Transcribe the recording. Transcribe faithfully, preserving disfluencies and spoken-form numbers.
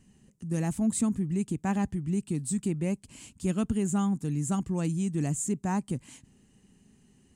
de la fonction publique et parapublique du Québec qui représente les employés de la C E P A C